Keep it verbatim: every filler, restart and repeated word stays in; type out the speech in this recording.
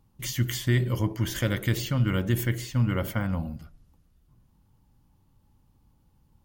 Ce succès repousserait la question de la défection de la Finlande.